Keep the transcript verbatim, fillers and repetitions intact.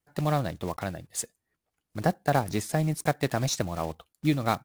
ってもらわないとわからないんです。だったら実際に使って試してもらおうというのが